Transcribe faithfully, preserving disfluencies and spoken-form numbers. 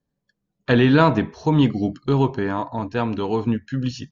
Elle est l'un des premiers groupes européens en termes de revenus publicitaires.